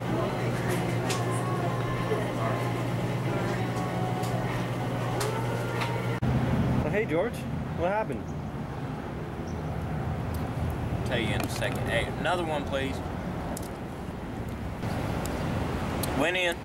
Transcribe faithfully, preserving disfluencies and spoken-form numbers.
Hey George, what happened? I'll tell you in a second. Hey, another one please. Went in.